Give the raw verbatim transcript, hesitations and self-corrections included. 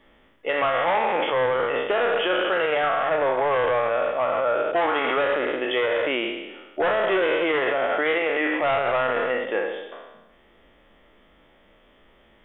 in my home controller, instead of just printing out hello world on the, on the forwarding directly to the J S P, what I'm doing here is I'm creating a new cloud environment instance.